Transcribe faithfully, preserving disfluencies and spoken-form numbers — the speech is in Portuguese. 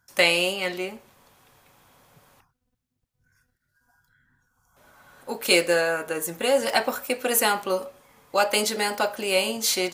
Tem ali. O que da, das empresas? É porque, por exemplo, o atendimento ao cliente